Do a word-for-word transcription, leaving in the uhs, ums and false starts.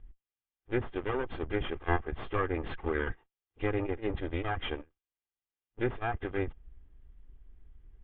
This develops a bishop off its starting square, getting it into the action. This activates